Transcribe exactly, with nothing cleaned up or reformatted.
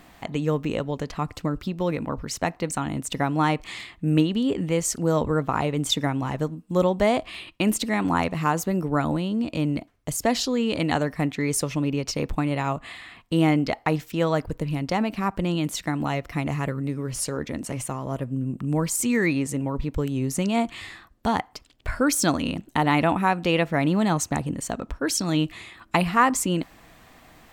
that you'll be able to talk to more people, get more perspectives on Instagram Live. Maybe this will revive Instagram Live a little bit. Instagram Live has been growing in, especially in other countries, Social Media Today pointed out. And I feel like with the pandemic happening, Instagram Live kind of had a new resurgence. I saw a lot of more series and more people using it. But personally, and I don't have data for anyone else backing this up, but personally, I have seen